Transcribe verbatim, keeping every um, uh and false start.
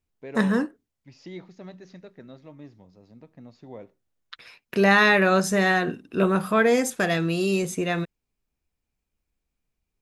Pero Ajá. pues sí, justamente siento que no es lo mismo, o sea, siento que no es igual. Claro, o sea, lo mejor es para mí es ir a